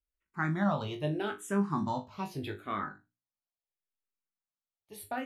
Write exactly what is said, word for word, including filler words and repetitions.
primarily the not-so-humble passenger car. Despite